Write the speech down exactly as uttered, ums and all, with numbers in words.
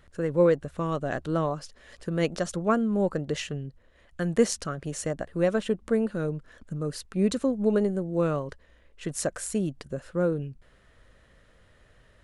So they worried the father at last to make just one more condition, and this time he said that whoever should bring home the most beautiful woman in the world should succeed to the throne.